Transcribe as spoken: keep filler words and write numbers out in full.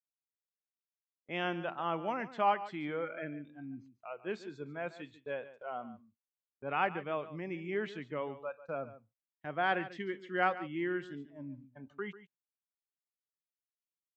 And I want to talk to you, and, and uh, this is a message that um, that I developed many years ago, but uh, have added to it throughout the years and, and, and preached